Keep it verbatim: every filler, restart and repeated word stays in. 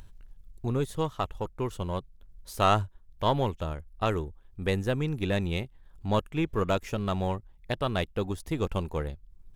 ঊনৈশ শ সাতসত্তৰ চনত শ্বাহ, টম অলটাৰ আৰু বেঞ্জামিন গিলানিয়ে মটলী প্ৰডাকচন নামৰ এটা নাট্যগোষ্ঠী গঠন কৰে।